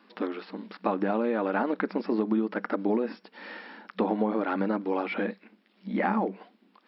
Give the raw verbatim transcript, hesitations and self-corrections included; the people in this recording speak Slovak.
takže som spal ďalej, ale ráno, keď som sa zobudil, tak tá bolesť toho môjho ramena bola, že jau.